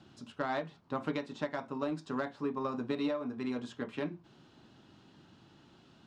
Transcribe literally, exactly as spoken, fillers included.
subscribed. Don't forget to check out the links directly below the video in the video description.